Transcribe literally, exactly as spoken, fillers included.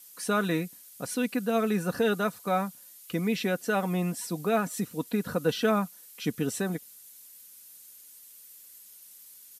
פרדוקסלי, עשוי כדר להיזכר דווקא כמי שיצר מין סוגה ספרותית חדשה כשפרסם